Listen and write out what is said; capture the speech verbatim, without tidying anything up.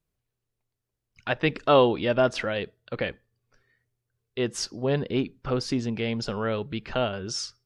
I think, oh, yeah, that's right. Okay. It's win eight postseason games in a row because